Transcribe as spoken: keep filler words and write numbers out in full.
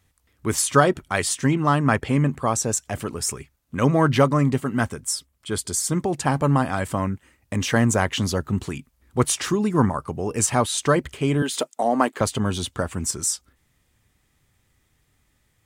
With Stripe, I streamlined my payment process effortlessly. No more juggling different methods. Just a simple tap on my iPhone, and transactions are complete. What's truly remarkable is how Stripe caters to all my customers' preferences.